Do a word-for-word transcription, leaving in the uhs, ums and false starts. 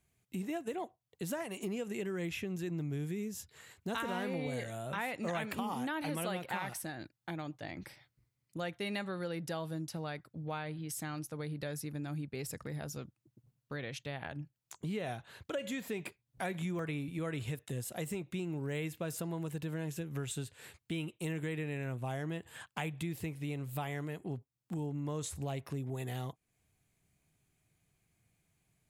They, they don't. Is that in any of the iterations in the movies? Not that I, I'm aware of. I, or I caught. Not his like not accent, I don't think. Like they never really delve into like why he sounds the way he does, even though he basically has a British dad. Yeah. But I do think I, you already you already hit this. I think being raised by someone with a different accent versus being integrated in an environment, I do think the environment will will most likely win out.